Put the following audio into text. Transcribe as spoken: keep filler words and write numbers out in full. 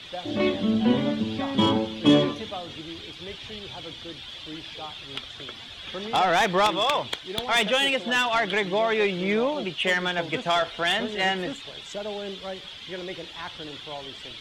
best shot. So the tip I would give you is make sure you have a good pre-shot routine. Me, all right, bravo. You don't all right, joining us now are Gregorio Yu, the chairman of Guitar Friends, and settle in. Right, you're gonna make an acronym for all these things.